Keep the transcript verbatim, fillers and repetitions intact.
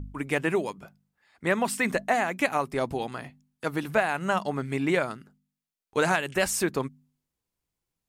garderob. Men jag måste inte äga allt jag har på mig. Jag vill värna om miljön. Och det här är dessutom